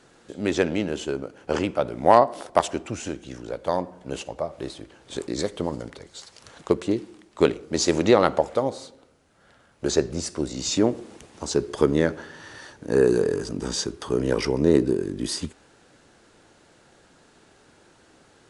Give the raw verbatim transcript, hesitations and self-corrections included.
Mes ennemis ne se rient pas de moi, parce que tous ceux qui vous attendent ne seront pas déçus. C'est exactement le même texte. Copier, coller. Mais c'est vous dire l'importance de cette disposition dans cette première, euh, dans cette première journée de, du cycle.